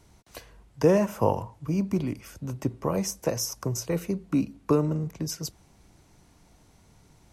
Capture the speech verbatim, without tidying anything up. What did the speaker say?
Therefore, we believe that the price tests can safely be permanently suspended.